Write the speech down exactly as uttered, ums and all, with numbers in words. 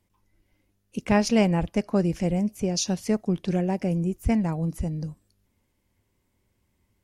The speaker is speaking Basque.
Ikasleen arteko diferentzia sozio-kulturalak gainditzen laguntzen du.